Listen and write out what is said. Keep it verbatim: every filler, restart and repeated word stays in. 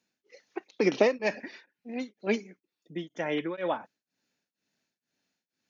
ตื่นเต้นเลยเฮ้ยเฮ้ยดีใจด้วยว่ะ